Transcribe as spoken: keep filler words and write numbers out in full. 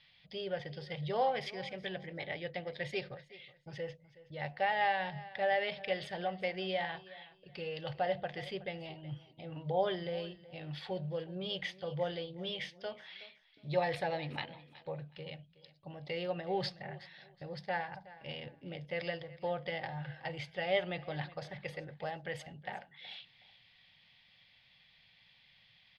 activas. Entonces yo he sido siempre la primera, yo tengo tres hijos. Entonces ya cada, cada vez que el salón pedía que los padres participen en, en vóley, en fútbol mixto, vóley mixto, yo alzaba mi mano, porque como te digo, me gusta, me gusta eh, meterle al deporte, a, a distraerme con las cosas que se me puedan presentar.